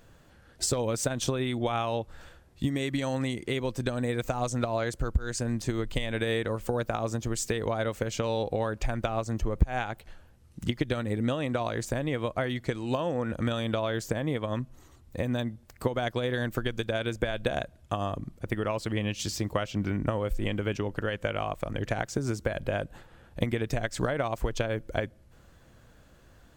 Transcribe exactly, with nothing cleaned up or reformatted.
So essentially, while you may be only able to donate one thousand dollars per person to a candidate, or four thousand dollars to a statewide official, or ten thousand dollars to a PAC, you could donate a million dollars to any of them, or you could loan a million dollars to any of them, and then go back later and forget the debt as bad debt. Um, I think it would also be an interesting question to know if the individual could write that off on their taxes as bad debt and get a tax write-off, which I, I